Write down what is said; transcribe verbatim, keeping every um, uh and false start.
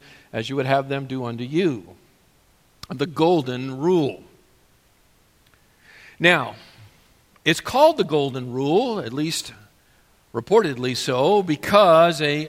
as you would have them do unto you. The golden rule. Now, it's called the golden rule, at least reportedly so, because a